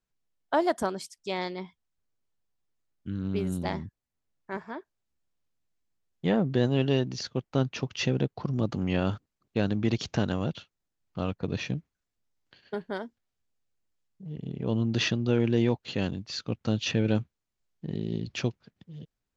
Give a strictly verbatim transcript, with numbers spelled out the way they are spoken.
Öyle tanıştık yani biz de. Hmm. Hı hı. Ya ben öyle Discord'dan çok çevre kurmadım ya. Yani bir iki tane var arkadaşım. Hı hı. Ee, onun dışında öyle yok yani. Discord'dan çevrem ee, çok